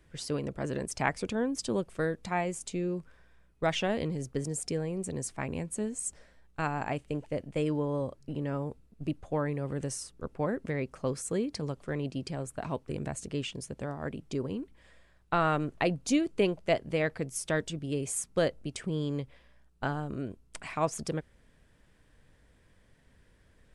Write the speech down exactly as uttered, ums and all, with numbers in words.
pursuing the president's tax returns to look for ties to Russia in his business dealings and his finances. Uh, I think that they will, you know, be poring over this report very closely to look for any details that help the investigations that they're already doing. Um, I do think that there could start to be a split between um, House Democrats